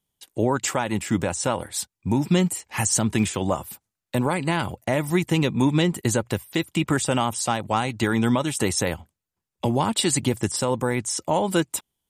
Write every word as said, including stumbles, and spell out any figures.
or tried and true bestsellers, Movement has something she'll love. And right now, everything at Movement is up to fifty percent off site-wide during their Mother's Day sale. A watch is a gift that celebrates all the t-